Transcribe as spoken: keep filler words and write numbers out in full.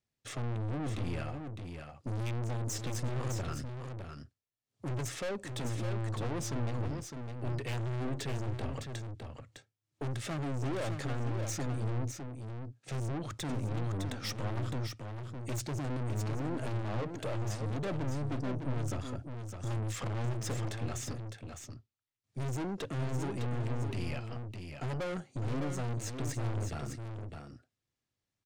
von Judäa, jenseits des Jordan. Und es folgten ihm große Mengen, und er hüllte dort. Und Pharisäer kamen zu ihm, versuchten ihn und sprachen, ist es einem Mann erlaubt, aus jeder beliebigen Ursache seine Frau zu entlassen? Wir sind also in Judäa, aber jenseits des Jordan.